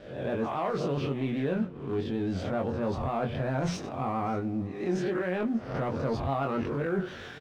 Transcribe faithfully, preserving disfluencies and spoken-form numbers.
That is our social media, which is Travel Tales Podcast on Instagram, Travel Tales Pod on Twitter.